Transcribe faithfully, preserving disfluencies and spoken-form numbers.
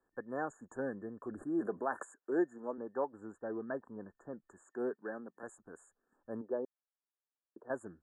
But now she turned and could hear the blacks urging on their dogs as they were making an attempt to skirt round the precipice and gain the chasm.